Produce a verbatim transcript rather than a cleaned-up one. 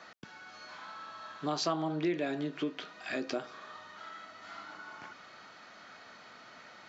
На самом деле они тут это